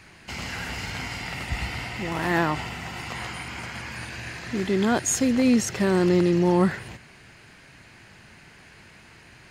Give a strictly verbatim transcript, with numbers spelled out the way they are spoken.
Wow. You do not see these kind anymore.